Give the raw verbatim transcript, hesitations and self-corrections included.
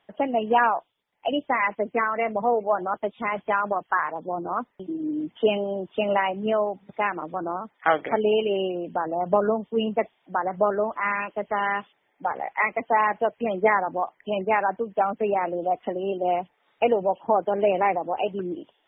ဆက်နှစ်ယောက်အဲ့ဒီစာတစ်ကြောင်းတည်းမဟုတ်ဘောနော်တခြားကြောင်းပေါ်ပါတာဘောနော်ချင်းချင်းလိုက်မျိုးကမှာဘောနော်ကလေးလေးဗာလဲဘောလုံးကွင်းဗာလဲဘောလုံးအားကစားဗာလဲအားကစားတော့ပြင်ကြတာပေါ့ပြင်ကြတာသူ့ကြောင်းစရာလေးလဲကလေးလဲအဲ့လိုဘောခေါ်တော့လဲလိုက်တာပေါ့အဲ့ဒီ